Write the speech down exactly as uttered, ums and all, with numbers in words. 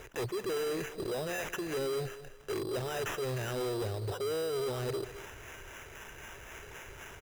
Every day, one after the other, they ride for an hour around the whole wide earth.